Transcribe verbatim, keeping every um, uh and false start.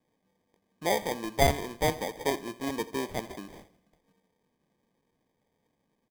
More can be done in terms of trade between the two countries.